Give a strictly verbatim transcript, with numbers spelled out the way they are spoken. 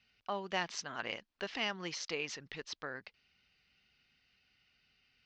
Oh, that's not it. The family stays in Pittsburgh.